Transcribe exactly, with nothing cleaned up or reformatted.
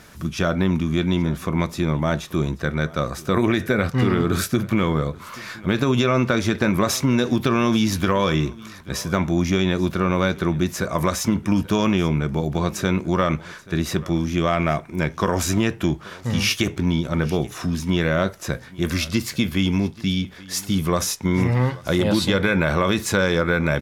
k žádným důvěrným informacím, normálně čtu internet a starou literaturu hmm. dostupnou. Jo. A je to uděláno tak, že ten vlastní neutronový zdroj, kde se tam používají neutronové trubice a vlastní plutonium nebo obohacen uran, který se používá na k roznětu tý štěpný anebo fúzní reakce, je vždycky vyjmutý z té vlastní a je buď jaderné hlavice, jaderné